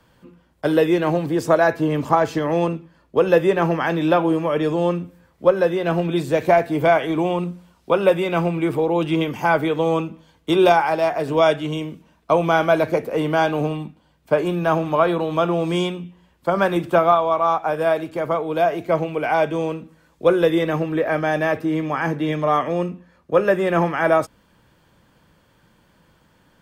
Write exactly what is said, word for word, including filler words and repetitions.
الذين هم في صلاتهم خاشعون والذين هم عن اللغو معرضون والذين هم للزكاة فاعلون والذين هم لفروجهم حافظون إلا على أزواجهم أو ما ملكت أيمانهم فإنهم غير ملومين فمن ابتغى وراء ذلك فأولئك هم العادون والذين هم لأماناتهم وعهدهم راعون والذين هم على